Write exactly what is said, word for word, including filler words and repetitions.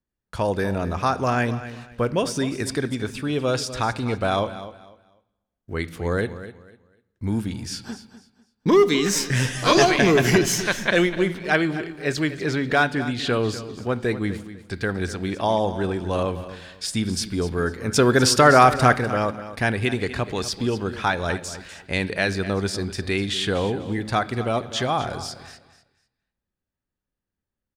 called in on the hotline, but mostly it's going to be the three of us talking about, wait for it, movies. Movies? I love movies. And we, we, I mean, as we've as we've gone through these shows, one thing we've determined is that we all really love Steven Spielberg, and so we're going to start off talking about kind of hitting a couple of Spielberg highlights. And as you'll notice in today's show, we're talking about Jaws.